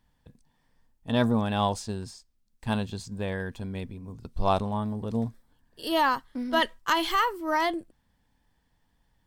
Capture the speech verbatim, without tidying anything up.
and everyone else is kind of just there to maybe move the plot along a little. Yeah, mm-hmm. But I have read